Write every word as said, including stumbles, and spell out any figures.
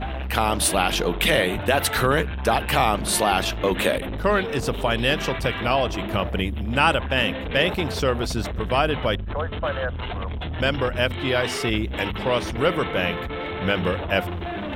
com slash okay. That's current.com slash okay. Current is a financial technology company, not a bank. Banking services provided by Choice Financial Group, member F D I C, and Cross River Bank, member F D I C.